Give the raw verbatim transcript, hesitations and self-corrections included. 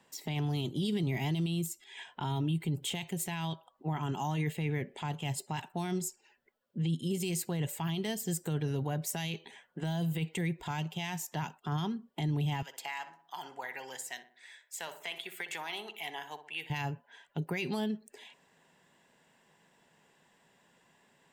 family, and even your enemies. Um, you can check us out. We're on all your favorite podcast platforms. The easiest way to find us is go to the website, the victory podcast dot com, and we have a tab on where to listen. So thank you for joining, and I hope you have a great one.